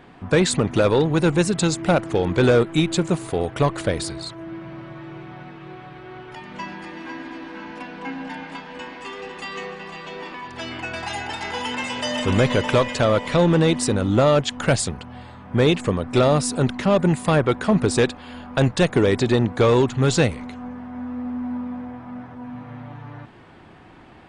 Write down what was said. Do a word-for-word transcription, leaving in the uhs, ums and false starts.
basement level with a visitor's platform below each of the four clock faces. The Mecca clock tower culminates in a large crescent made from a glass and carbon fibre composite and decorated in gold mosaic.